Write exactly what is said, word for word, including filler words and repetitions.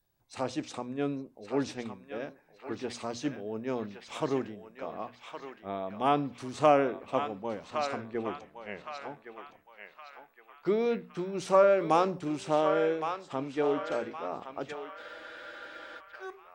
사십삼 년 올생인데 그렇게 사십오 년 팔월이니까 아, 만 두 살하고 뭐야 한 삼 개월 됐네. 그 두 살, 만 두 살, 삼 개월짜리가 아주